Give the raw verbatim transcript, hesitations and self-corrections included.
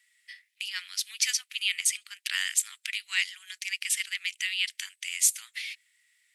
digamos, muchas opiniones encontradas, ¿no? Pero igual uno tiene que ser de mente abierta ante esto.